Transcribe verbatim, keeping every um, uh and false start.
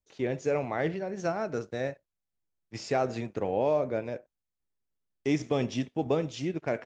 que antes eram marginalizadas, né? Viciados em droga, né? Ex-bandido, pô, bandido, cara,